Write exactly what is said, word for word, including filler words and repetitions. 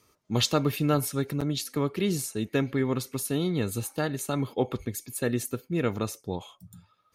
Масштабы финансово-экономического кризиса и темпы его распространения застали самых опытных специалистов мира врасплох.